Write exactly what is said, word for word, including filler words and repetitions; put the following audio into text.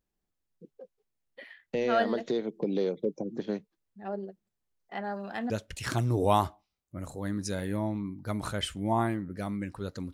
ايه هقول عملت لك ايه في الكلية؟ وصلت لحد فين؟ هقول لك انا انا ذات פתיחה נורא, ואנחנו רואים את זה היום גם אחרי השבועיים וגם בנקודת המוצא.